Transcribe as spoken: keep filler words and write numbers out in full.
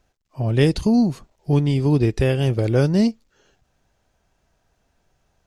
On les trouve au niveau des terrains vallonnés.